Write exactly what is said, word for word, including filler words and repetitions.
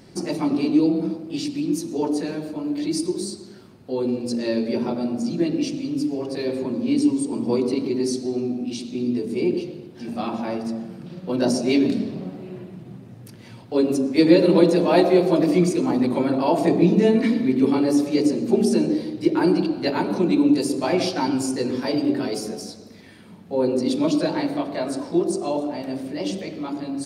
Das Evangelium, ich bin's Worte von Christus, und äh, wir haben sieben Ich bin's Worte von Jesus, und heute geht es um Ich bin der Weg, die Wahrheit und das Leben. Und wir werden heute, weil wir von der Pfingstgemeinde kommen, auch verbinden mit Johannes vierzehn, fünfzehn, die der Ankündigung des Beistands des Heiligen Geistes. Und ich möchte einfach ganz kurz auch eine Flashback machen